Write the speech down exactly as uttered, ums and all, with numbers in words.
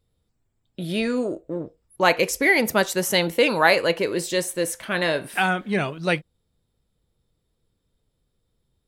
you like experienced much the same thing, right? Like it was just this kind of, um, you know, like